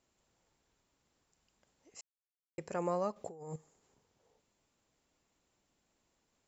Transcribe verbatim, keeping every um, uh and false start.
феи про молоко